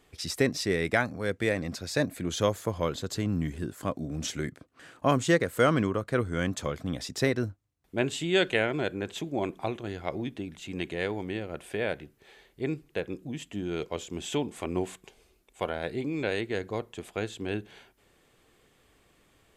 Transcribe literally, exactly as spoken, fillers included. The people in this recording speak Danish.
Eksistensserie i gang, hvor jeg beder en interessant filosof forholde sig til en nyhed fra ugens løb. Og om cirka fyrre minutter kan du høre en tolkning af citatet. Man siger gerne, at naturen aldrig har uddelt sine gaver mere retfærdigt, end da den udstyrede os med sund fornuft. For der er ingen, der ikke er godt tilfreds med,